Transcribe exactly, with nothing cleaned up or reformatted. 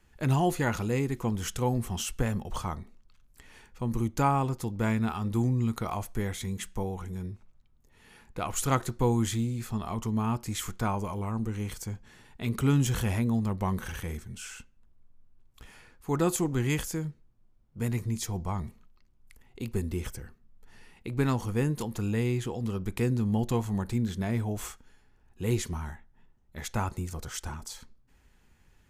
Een half jaar geleden kwam de stroom van spam op gang. Van brutale tot bijna aandoenlijke afpersingspogingen. De abstracte poëzie van automatisch vertaalde alarmberichten en klunzige hengel naar bankgegevens. Voor dat soort berichten ben ik niet zo bang. Ik ben dichter. Ik ben al gewend om te lezen onder het bekende motto van Martinus Nijhoff: lees maar, er staat niet wat er staat.